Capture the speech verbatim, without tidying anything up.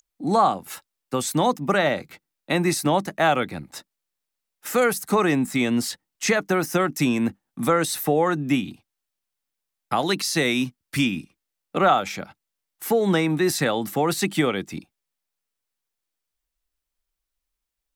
Love does not brag and is not arrogant. First Corinthians chapter thirteen, verse four d. Alexei P. Russia. Full name withheld for security.